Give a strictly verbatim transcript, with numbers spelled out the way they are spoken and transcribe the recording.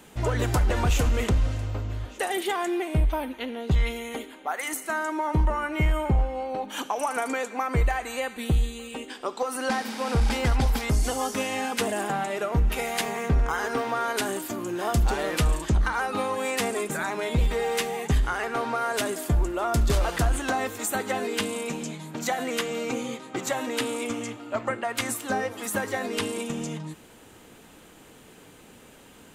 Only part them a show me. They shine me on energy, but this time I'm brand new. I wanna make mommy daddy happy, cause life's gonna be a movie. No care, but I don't care. I know my life full of joy. I go win anytime, any day. I know my life full of joy. Cause life is a journey, journey, journey. Your brother, this life is a journey.